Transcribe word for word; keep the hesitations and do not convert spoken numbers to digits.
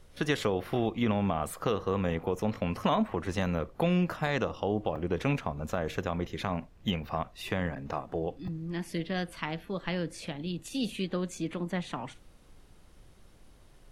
世界首富伊隆马斯克和美国总统特朗普之间的公开的毫无保留的争吵呢，在社交媒体上引发轩然大波。嗯，那随着财富还有权力继续都集中在少数